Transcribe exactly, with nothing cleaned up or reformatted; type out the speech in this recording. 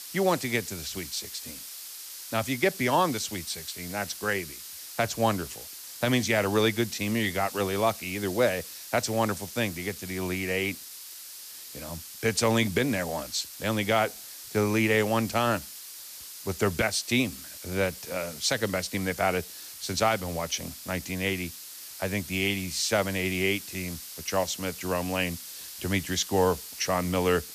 You want to get to the Sweet sixteen. Now, if you get beyond the Sweet sixteen, that's gravy. That's wonderful. That means you had a really good team or you got really lucky. Either way, that's a wonderful thing to get to the Elite Eight. You know, Pitt's only been there once. They only got to the Elite Eight one time with their best team, that uh, second best team they've had it since I've been watching, nineteen eighty. I think the eighty-seven eighty-eight team with Charles Smith, Jerome Lane, Dimitri Skor, Sean Miller,